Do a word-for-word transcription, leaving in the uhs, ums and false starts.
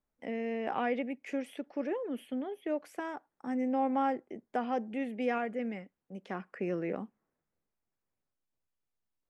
Eee, ayrı bir kürsü kuruyor musunuz yoksa, hani, normal, daha düz bir yerde mi nikâh kıyılıyor?